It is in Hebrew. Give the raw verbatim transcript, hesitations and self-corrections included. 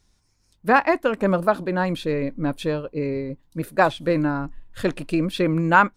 והאתר כמרווח ביניים שמאפשר אה, מפגש בין החלקיקים, שהם